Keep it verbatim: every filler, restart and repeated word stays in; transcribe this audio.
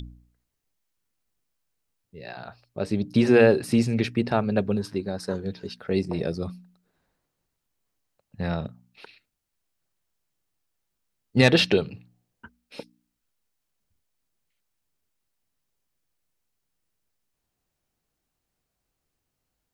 Ja, was sie diese Season gespielt haben in der Bundesliga, ist ja wirklich crazy. Also, ja. Ja, das stimmt.